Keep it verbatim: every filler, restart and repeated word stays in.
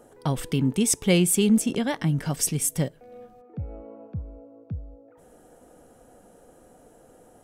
Auf dem Display sehen Sie Ihre Einkaufsliste.